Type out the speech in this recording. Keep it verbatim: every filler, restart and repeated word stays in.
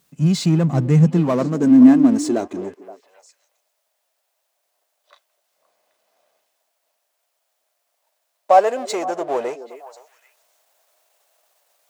ഈ ശീലം അദ്ദേഹത്തിൽ വളർന്നതെന്ന് ഞാൻ മനസ്സിലാക്കുന്നു. പലരും ചെയ്തതുപോലെ